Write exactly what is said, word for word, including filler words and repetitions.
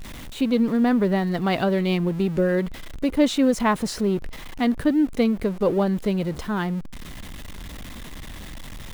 She didn't remember then that my other name would be Bird, because she was half asleep, and couldn't think of but one thing at a time.